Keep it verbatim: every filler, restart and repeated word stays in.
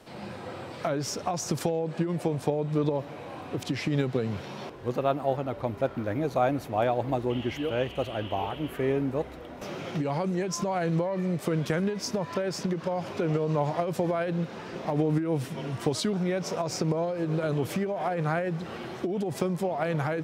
als erste Fahrt, Jungfernfahrt wieder auf die Schiene bringen. Wird er dann auch in der kompletten Länge sein? Es war ja auch mal so ein Gespräch, dass ein Wagen fehlen wird. Wir haben jetzt noch einen Wagen von Chemnitz nach Dresden gebracht, den wir noch aufarbeiten. Aber wir versuchen jetzt erst einmal in einer Vierereinheit oder Fünfereinheit